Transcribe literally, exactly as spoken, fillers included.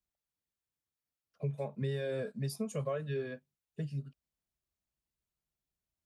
Je comprends. Mais, euh, mais sinon, tu m'as parlé de fait qu'ils écoutent